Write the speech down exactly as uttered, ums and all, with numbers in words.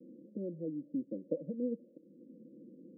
and how you see things. So help me